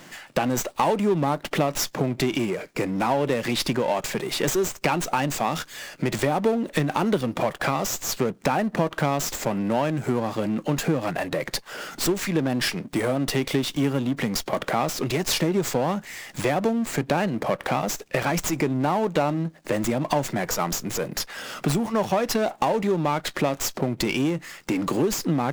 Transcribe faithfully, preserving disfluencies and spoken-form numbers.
dann ist audiomarktplatz punkt de genau der richtige Ort für dich. Es ist ganz einfach. Mit Werbung in anderen Podcasts wird dein Podcast von neuen Hörerinnen und Hörern entdeckt. So viele Menschen, die hören täglich ihre Lieblingspodcasts und jetzt stell dir vor, Werbung für deinen Podcast erreicht sie genau dann, wenn sie am aufmerksamsten sind. Besuch noch heute audiomarktplatz punkt de, den größten Markt